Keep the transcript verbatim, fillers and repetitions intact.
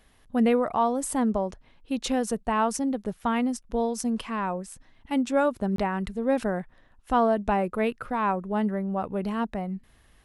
When they were all assembled, he chose a thousand of the finest bulls and cows, and drove them down to the river, followed by a great crowd wondering what would happen.